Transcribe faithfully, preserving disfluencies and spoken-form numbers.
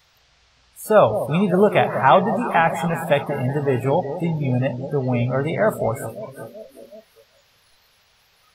So, we need to look at how did the action affect the individual, the unit, the wing, or the Air Force.